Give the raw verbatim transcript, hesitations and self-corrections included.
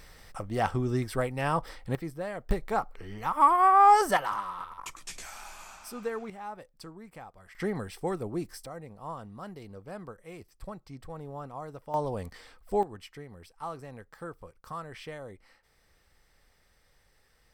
of Yahoo leagues right now. And if he's there, pick up Lazella. So there we have it. To recap, our streamers for the week starting on Monday, November eighth, twenty twenty-one are the following. Forward streamers, Alexander Kerfoot, Connor Sherry,